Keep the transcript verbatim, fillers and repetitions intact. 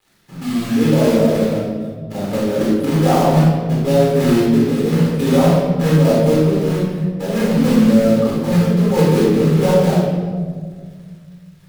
Thế là là chủ đạo ra thì thì đó nên là tôi mình không có môi trường giống nhau.